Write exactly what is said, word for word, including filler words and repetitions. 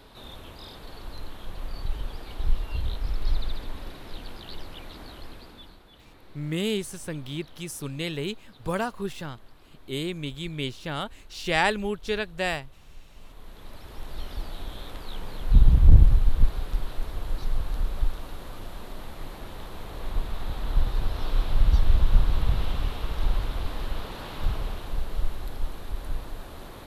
में इस संगीत गी सुनने लेई बड़ा खुश आं। एह् मिगी म्हेशा शैल मूड च रखदा ऐ।